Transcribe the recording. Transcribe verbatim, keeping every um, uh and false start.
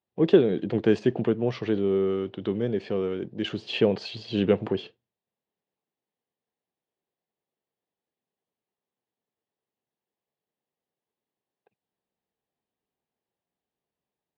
OK, heu, donc tu as essayé complètement changer de de domaine et faire, heu, des choses différentes si si j'ai bien compris?